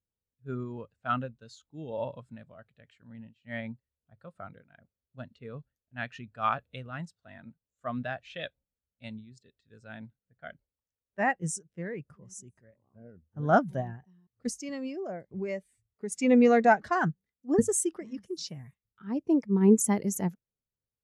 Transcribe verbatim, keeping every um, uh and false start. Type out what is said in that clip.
who founded the School of Naval Architecture and Marine Engineering, my co-founder and I went to, and actually got a lines plan from that ship and used it to design the card. That is a very cool secret. I love that. Christina Mueller with Christina Mueller dot com. What is a secret you can share? I think mindset is everything.